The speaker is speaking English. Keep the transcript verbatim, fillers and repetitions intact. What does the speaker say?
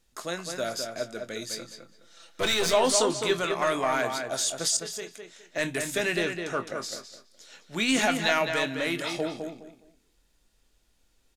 cleansed us at the basis. But he has also given our lives a specific and definitive purpose. We have now been made holy.